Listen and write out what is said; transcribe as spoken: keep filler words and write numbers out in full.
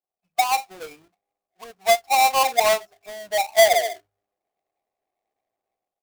battling with whatever was in the hole.